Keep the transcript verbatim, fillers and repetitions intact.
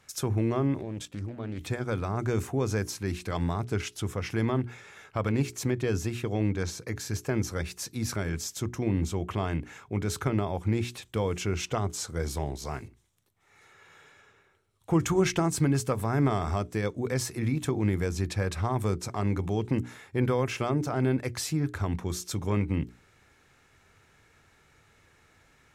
zu hungern und die humanitäre Lage vorsätzlich dramatisch zu verschlimmern, habe nichts mit der Sicherung des Existenzrechts Israels zu tun, so Klein, und es könne auch nicht deutsche Staatsräson sein. Kulturstaatsminister Weimer hat der U S-Elite-Universität Harvard angeboten, in Deutschland einen Exil-Campus zu gründen.